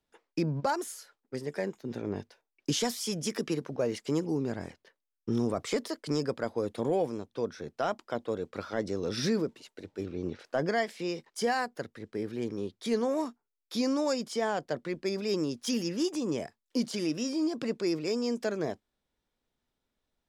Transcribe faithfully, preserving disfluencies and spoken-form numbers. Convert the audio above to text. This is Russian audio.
И бамс! Возникает интернет. И сейчас все дико перепугались, книга умирает. Ну, вообще-то книга проходит ровно тот же этап, который проходила живопись при появлении фотографии, театр при появлении кино, кино и театр при появлении телевидения и телевидение при появлении интернета.